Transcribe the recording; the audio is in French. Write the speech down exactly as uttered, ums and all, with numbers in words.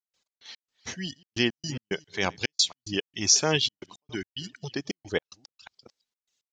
Puis les lignes vers Bressuire et Saint-Gilles-Croix-de-Vie ont été ouvertes.